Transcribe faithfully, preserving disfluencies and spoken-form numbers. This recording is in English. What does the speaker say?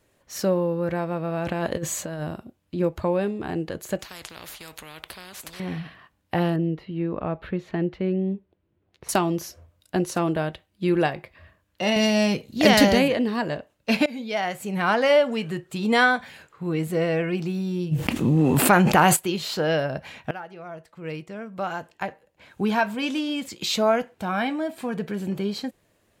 So Ravavavara is uh, your poem, and it's the title of your broadcast. Yeah. And you are presenting sounds and sound art you like. Uh, yeah. And today in Halle. Yes, in Halle with Tina, who is a really fantastic uh, radio art curator. But I, we have really short time for the presentation.